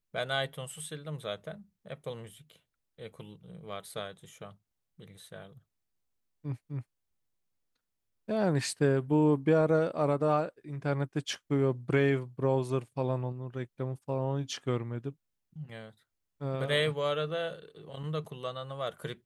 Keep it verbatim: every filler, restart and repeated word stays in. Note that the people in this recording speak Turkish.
Ben iTunes'u sildim zaten. Apple Müzik e, kul- var sadece şu an bilgisayarda. Hı hı. Yani işte bu bir ara arada internette çıkıyor Brave browser falan, onun reklamı falan, onu hiç görmedim. Evet. Brave Ee, bu arada onun da kullananı var.